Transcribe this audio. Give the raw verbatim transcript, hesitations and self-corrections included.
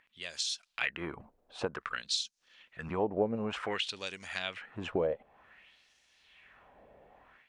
"Yes, I do," said the prince, and the old woman was forced to let him have his way.